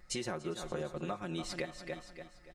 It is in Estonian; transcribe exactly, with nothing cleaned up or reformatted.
Sisaldus hoiab nahaniiske.